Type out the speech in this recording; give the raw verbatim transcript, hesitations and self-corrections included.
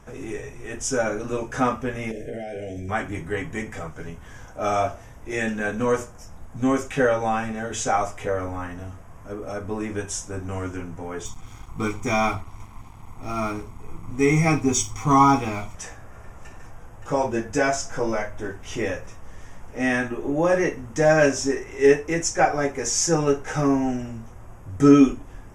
It's a little company, or I don't know, it might be a great big company, uh, in uh, North North Carolina or South Carolina. I, I believe it's the Northern Boys. But uh, uh, they had this product called the Dust Collector Kit. And what it does, it, it, it's got like a silicone boot